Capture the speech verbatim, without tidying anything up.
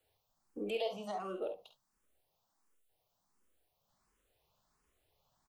دي لذيذة قوي برضه.